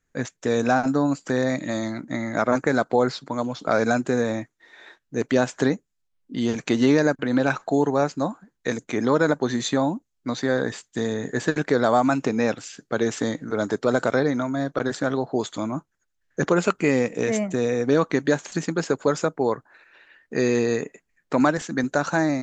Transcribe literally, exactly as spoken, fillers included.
este, Landon esté en, en arranque de la pole, supongamos, adelante de, de Piastri, y el que llegue a las primeras curvas, ¿no? El que logra la posición, no sea, este, es el que la va a mantener, se parece, durante toda la carrera, y no me parece algo justo, ¿no? Es por eso que Sí, este, veo que Piastri siempre se esfuerza por eh, tomar esa ventaja